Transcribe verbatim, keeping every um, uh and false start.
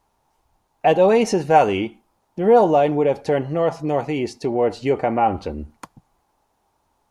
At Oasis Valley, the rail line would have turned north-northeast towards Yucca Mountain.